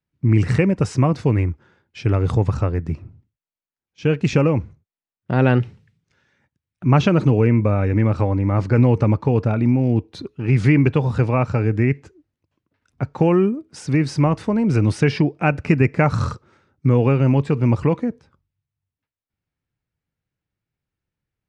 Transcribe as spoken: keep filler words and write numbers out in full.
מלחמת הסמארטפונים של הרחוב החרדי. שרקי, שלום. אהלן. מה שאנחנו רואים בימים האחרונים, ההפגנות, המכות, האלימות, ריבים בתוך החברה החרדית, הכל סביב סמארטפונים? זה נושא שהוא עד כדי כך מעורר אמוציות ומחלוקת?